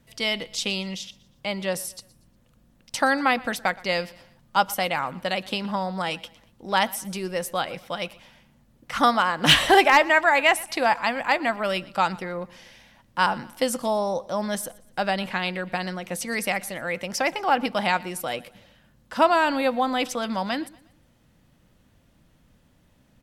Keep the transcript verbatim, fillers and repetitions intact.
Did changed and just turned my perspective upside down, that I came home like, let's do this life. Like, come on. Like, I've never, I guess too, I, I've never really gone through um, physical illness of any kind or been in like a serious accident or anything. So I think a lot of people have these like, come on, we have one life to live moments.